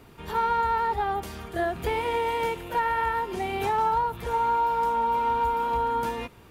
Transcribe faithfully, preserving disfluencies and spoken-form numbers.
Part of the big